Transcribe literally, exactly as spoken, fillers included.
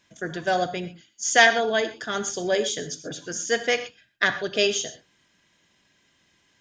for developing satellite constellations for specific application.